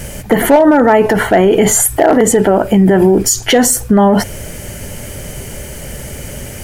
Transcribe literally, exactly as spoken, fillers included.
The former right-of-way is still visible in the woods just north